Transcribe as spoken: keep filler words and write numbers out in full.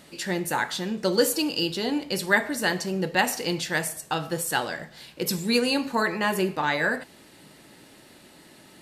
transaction, the listing agent is representing the best interests of the seller. It's really important as a buyer